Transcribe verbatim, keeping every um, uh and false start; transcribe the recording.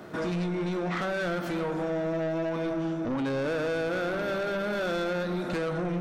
يحافظون أولئك هم